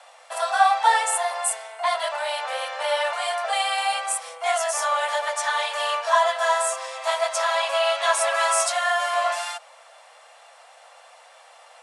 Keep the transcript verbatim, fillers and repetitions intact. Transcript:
Follow bisons and a great big bear with wings. There's a sort of a tiny platypus and a tiny rhinoceros too.